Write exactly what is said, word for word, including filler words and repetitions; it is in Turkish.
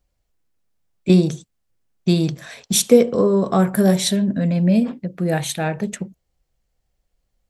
Değil, değil. İşte o arkadaşların önemi bu yaşlarda çok